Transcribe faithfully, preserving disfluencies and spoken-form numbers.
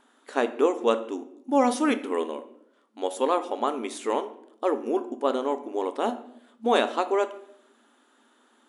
খাদ্যৰ সোৱাদটো বৰ আচৰিত ধৰণৰ। মছলাৰ সমান মিশ্ৰণ আৰু মূল উপাদানৰ কোমলতা মই আশা কৰাত